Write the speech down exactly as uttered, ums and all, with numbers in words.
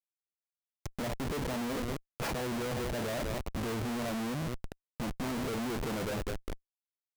La cité Camille, Saïd Rada, des Iranien, maintenant établi au Canada.